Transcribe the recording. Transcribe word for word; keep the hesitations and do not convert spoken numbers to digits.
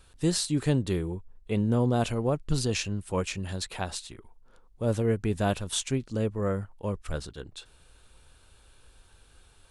This you can do in no matter what position fortune has cast you, whether it be that of street laborer or president.